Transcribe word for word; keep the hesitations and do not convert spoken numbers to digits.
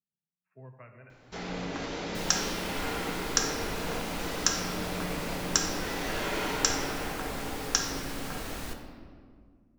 four or five minutes.